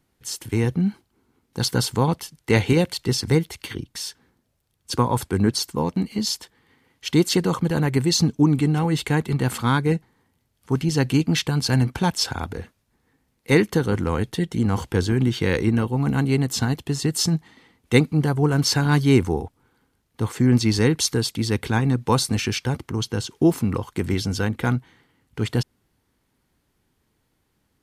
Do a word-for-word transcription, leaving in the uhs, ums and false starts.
werden, dass das Wort »der Herd des Weltkriegs« zwar oft benutzt worden ist, stets jedoch mit einer gewissen Ungenauigkeit in der Frage, wo dieser Gegenstand seinen Platz habe. Ältere Leute, die noch persönliche Erinnerungen an jene Zeit besitzen, denken da wohl an Sarajevo, doch fühlen sie selbst, dass diese kleine bosnische Stadt bloß das Ofenloch gewesen sein kann, durch das